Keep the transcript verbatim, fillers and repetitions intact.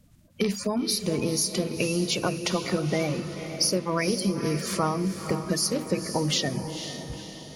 It forms the eastern edge of Tokyo Bay, separating it from the Pacific Ocean.